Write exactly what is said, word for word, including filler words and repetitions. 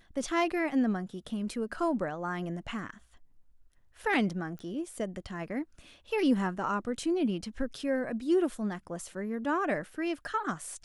The tiger and the monkey came to a cobra lying in the path. "Friend monkey," said the tiger, "here you have the opportunity to procure a beautiful necklace for your daughter, free of cost."